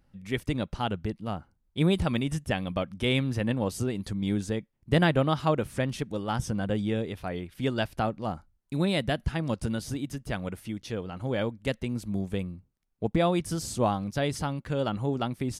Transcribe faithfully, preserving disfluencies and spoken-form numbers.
drifting apart a bit 啦。因为他们一直讲 about games and then 我是 into music. Then I don't know how the friendship will last another year if I feel left out 啦。因为 at that time 我真的是一直讲我的 future， 然后我要 get things moving。我不要一直爽在上课，然后浪费